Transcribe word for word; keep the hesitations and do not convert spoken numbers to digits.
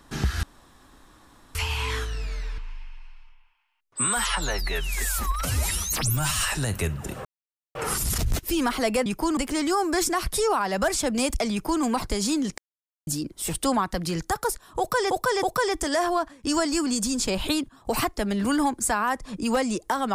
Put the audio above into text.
محلى قد محلى قد في محلى قد يكون ذكر اليوم باش نحكيو على برشا بنات اللي يكونوا محتاجين للدين، سورتو مع تبديل الطقس وقلة وقلة وقلة القهوة يوليو وليدين شايحين، وحتى من لونهم ساعات يولي أغمق